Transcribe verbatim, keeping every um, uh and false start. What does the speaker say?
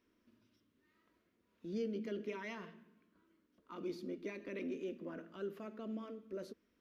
ये निकल के आया। अब इसमें क्या करेंगे, एक बार अल्फा का मान प्लस